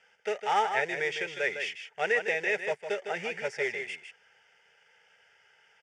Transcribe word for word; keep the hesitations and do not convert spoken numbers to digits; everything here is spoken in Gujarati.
તો આ એનિમેશન લઈશ અને તેને ફક્ત અહીં ખસેડીશ.